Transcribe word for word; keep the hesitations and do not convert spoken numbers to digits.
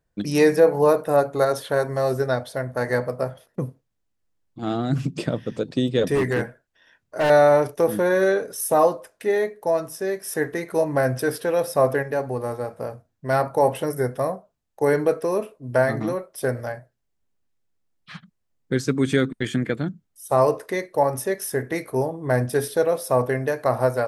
ये जब हुआ था क्लास, शायद मैं उस दिन एब्सेंट था, क्या पता। हाँ क्या पता, ठीक है ठीक है। पूछो। अ, तो हम्म, फिर साउथ के कौन से एक सिटी को मैनचेस्टर ऑफ साउथ इंडिया बोला जाता है? मैं आपको ऑप्शंस देता हूँ। कोयम्बतूर, हाँ हाँ, बैंगलोर, चेन्नई। फिर से पूछिए, क्वेश्चन क्या था? साउथ के कौन से एक सिटी को मैनचेस्टर ऑफ साउथ इंडिया कहा